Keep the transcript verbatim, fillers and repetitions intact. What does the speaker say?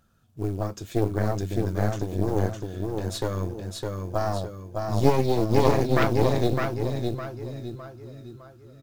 We want to feel grounded, feel in the natural world, and so, and so, wow, wow, yeah, yeah, yeah, yeah, yeah, yeah, yeah, yeah, yeah, yeah, yeah, yeah.